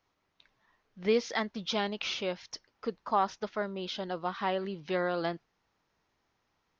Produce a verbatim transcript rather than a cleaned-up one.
This antigenic shift could cause the formation of a highly virulent